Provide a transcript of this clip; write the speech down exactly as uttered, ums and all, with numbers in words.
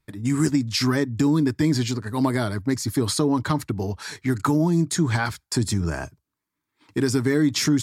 you really dread doing the things that you're like, oh my God, it makes you feel so uncomfortable. You're going to have to do that. It is a very true